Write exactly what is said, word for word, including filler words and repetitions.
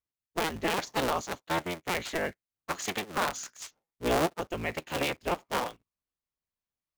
When there's a loss of cabin pressure, oxygen masks will automatically drop down.